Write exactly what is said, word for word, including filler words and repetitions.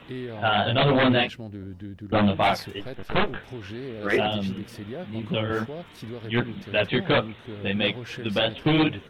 Uh, another one that on the box is the cook. Um, these are your, that's your cook. They make the best food.